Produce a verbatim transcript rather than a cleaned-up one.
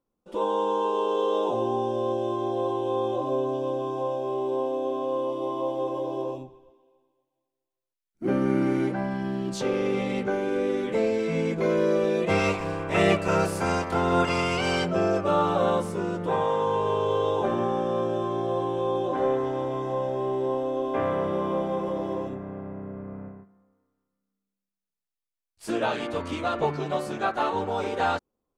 辛い時は僕の姿を思い出し